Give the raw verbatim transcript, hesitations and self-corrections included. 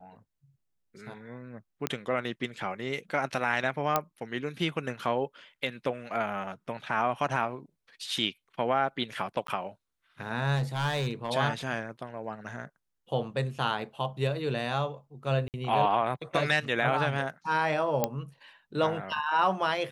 อ๋ออืใช่มพูดถึงกรณีปีนเขานี่ก็อันตรายนะเพราะว่าผมมีรุ่นพี่คนหนึ่งเขาเอ็นตรงเอ่อตรงเท้าข้อเท้าฉีกเพราะว่าปีนเขาตกเขาอ่าใช่เพราะใช่ว่าใช่ต้องระวังนะฮะผมเป็นสายพ็อปเยอะอยู่แล้วกรณีนี้อ๋อก็ไม่เคยต้องแน่นอยู่แล้เท่าไหร่วใช่ไหมฮะใช่ครับผมรออ่งเท้าาไม้